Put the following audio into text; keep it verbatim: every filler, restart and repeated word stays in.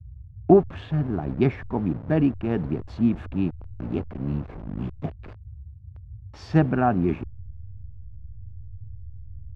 upřed Ježkovi veliké dvě cívky pěkných nitek. Sebral Ježíš